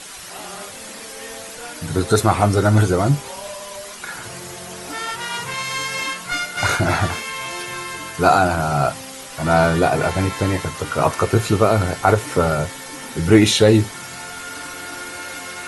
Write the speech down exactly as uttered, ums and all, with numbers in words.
انت كنت بتسمع حمزة نمر زمان؟ لا انا انا لا الاغاني التانية كنت ك- كطفل بقى عارف، آه، ابريق الشاي.